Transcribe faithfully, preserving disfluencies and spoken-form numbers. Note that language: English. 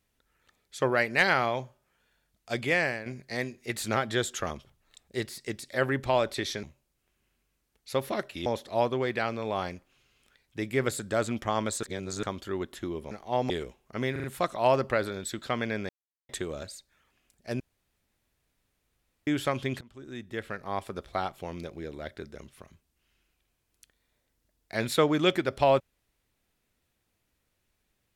So right now, again, and it's not just Trump, it's it's every politician. So fuck you. Almost all the way down the line, they give us a dozen promises. Again, this has come through with two of them. Almost you. I mean, fuck all the presidents who come in and they to us and do something completely different off of the platform that we elected them from. And so we look at the politics